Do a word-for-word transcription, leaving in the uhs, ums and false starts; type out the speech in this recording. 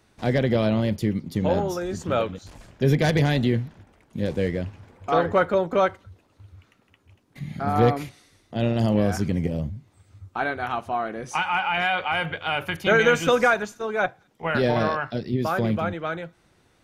I gotta go. I only have two two meds. Holy smokes! There's a guy behind you. Yeah, there you go. Kill him quick! Kill him quick! Um, Vic, I don't know how well yeah. this is gonna go. I don't know how far it is. I I, I have I have uh, fifteen. There, there's still a guy. There's still a guy. Where? Yeah, where, where, where? Uh, he was behind you, behind you, behind you.